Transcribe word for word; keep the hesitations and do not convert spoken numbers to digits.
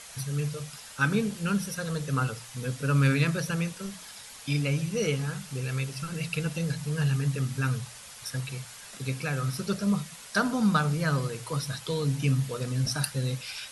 pensamientos, a mí no necesariamente malos, me- pero me venían pensamientos y la idea de la meditación es que no tengas, tengas la mente en blanco. O sea que, porque claro, nosotros estamos tan bombardeados de cosas todo el tiempo, de mensajes, de,